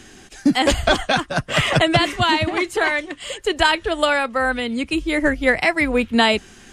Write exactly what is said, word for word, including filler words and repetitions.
And that's why we turn to Doctor Laura Berman. You can hear her here every weeknight